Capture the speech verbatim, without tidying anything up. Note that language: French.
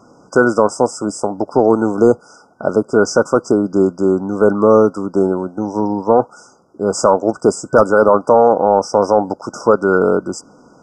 Tales dans le sens où ils sont beaucoup renouvelés, avec euh, chaque fois qu'il y a eu des, des nouvelles modes ou des, ou de nouveaux mouvements. Et c'est un groupe qui a super duré dans le temps en changeant beaucoup de fois de, de